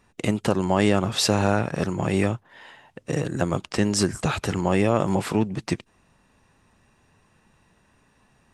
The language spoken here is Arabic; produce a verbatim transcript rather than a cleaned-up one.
انت المية نفسها، المية آه، لما بتنزل تحت المية المفروض بتبقى